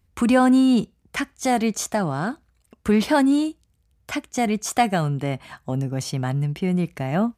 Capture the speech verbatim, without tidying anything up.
불현이 탁자를 치다와 불현이 탁자를 치다 가운데 어느 것이 맞는 표현일까요?